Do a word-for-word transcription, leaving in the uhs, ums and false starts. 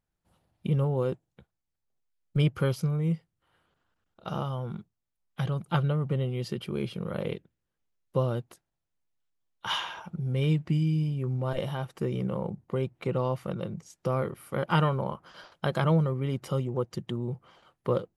You know what? Me personally, um, I don't, I've never been in your situation, right? But maybe you might have to, you know, break it off and then start fresh. I don't know. Like, I don't want to really tell you what to do, but